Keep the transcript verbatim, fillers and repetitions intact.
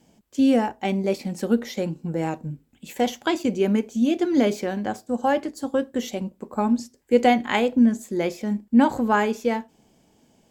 dir ein Lächeln zurückschenken werden. Ich verspreche dir, mit jedem Lächeln, das du heute zurückgeschenkt bekommst, wird dein eigenes Lächeln noch weicher